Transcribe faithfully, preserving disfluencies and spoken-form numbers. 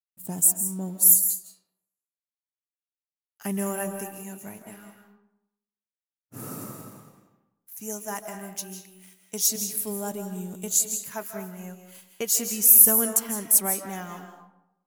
confess most. I know what I'm thinking of right now. Feel that energy. It should be flooding you. It should be covering you. It should be so intense right now.